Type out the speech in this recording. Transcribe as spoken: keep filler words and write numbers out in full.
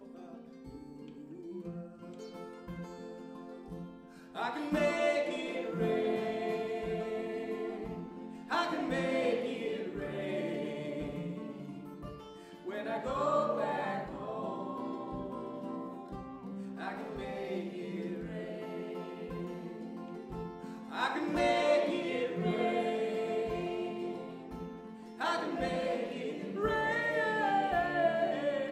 I can make it rain, I can make it rain. When I go back home, I can make it rain, I can make it rain, I can make it rain.